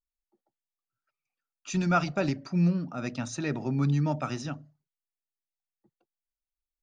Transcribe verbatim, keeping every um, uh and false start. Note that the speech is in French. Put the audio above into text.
Tu ne maries pas les poumons avec un célèbre monument parisien.